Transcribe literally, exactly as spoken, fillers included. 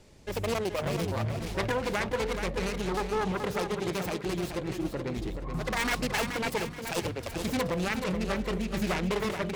Doctor लोग जानते लेकर कहते हैं कि लोगों को मोटरसाइकिल की जगह साइकिल यूज करनी शुरू कर देनी चाहिए। मतलब आम आदमी बाइक पे ना चले, साइकिल पे। किसी ने बनियान पहननी बंद कर दी, किसी ने अंडरवेयर